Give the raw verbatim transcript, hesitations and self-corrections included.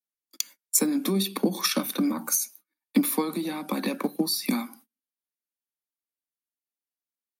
Seinen Durchbruch schaffte Max im Folgejahr bei der Borussia.